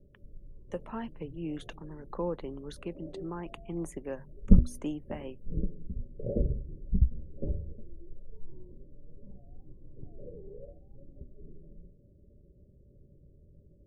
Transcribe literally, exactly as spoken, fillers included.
The Piper used on the recording was given to Mike Einziger from Steve Vai.